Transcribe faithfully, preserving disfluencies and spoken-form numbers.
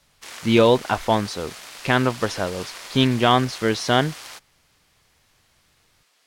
The old Afonso, Count of Barcelos, King John's first son.